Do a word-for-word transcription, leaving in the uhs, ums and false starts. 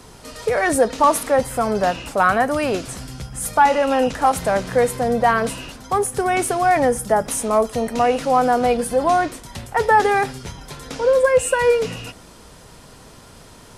Here is a postcard from the Planet we Eat. Spider-Man co-star Kirsten Dunst wants to raise awareness that smoking marijuana makes the world a better... what was I saying?